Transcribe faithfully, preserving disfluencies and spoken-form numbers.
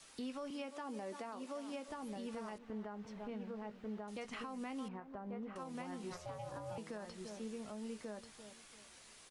Evil he had done, no doubt. Evil he had done, no doubt. Evil has been done to him. Evil has been done. Yet how many have done evil? Yet how many? Receiving good, receiving only good.